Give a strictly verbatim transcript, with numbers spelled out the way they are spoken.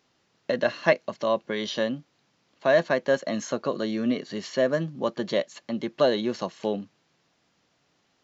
At the height of the operation, firefighters encircled the units with seven water jets and deployed the use of foam.